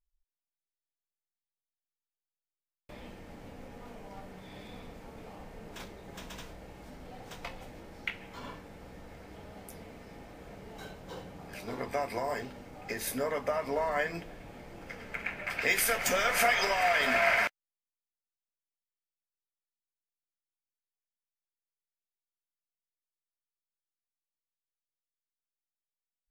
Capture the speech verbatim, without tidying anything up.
It's not a bad line. It's not a bad line. It's a perfect line.